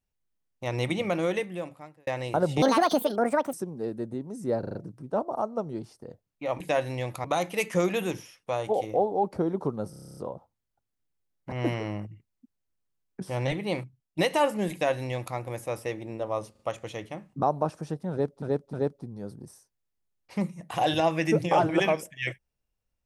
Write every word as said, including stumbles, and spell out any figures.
Yani ne bileyim ben öyle biliyorum kanka. Yani Hani şey Burjuva kesim, burjuva kesim. Bursim de- dediğimiz yer buydu ama anlamıyor işte. yapmış derdin diyorsun kanka. Belki de köylüdür O belki. o o köylü kurnazı o. Hmm. Ya ne bileyim. Ne tarz müzikler dinliyorsun kanka mesela sevgilinle baş, baş başayken? Ben baş başayken rap rap rap dinliyoruz biz. Allah dinliyor olabilir Allah misin? Yok.